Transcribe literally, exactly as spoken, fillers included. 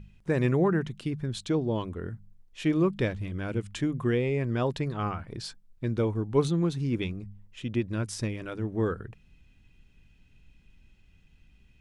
Then, in order to keep him still longer, she looked at him out of two grey and melting eyes, and though her bosom was heaving, she did not say another word.